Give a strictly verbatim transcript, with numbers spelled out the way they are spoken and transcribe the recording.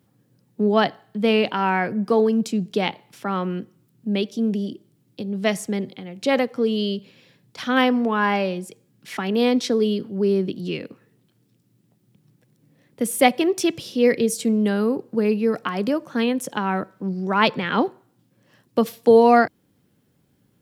what they are going to get from making the investment energetically, time-wise, financially with you. The second tip here is to know where your ideal clients are right now before